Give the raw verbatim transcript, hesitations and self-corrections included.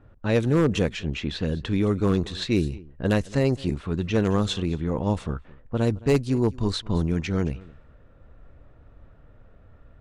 "I have no objection," she said, "to your going to sea, and I thank you for the generosity of your offer, but I beg you will postpone your journey."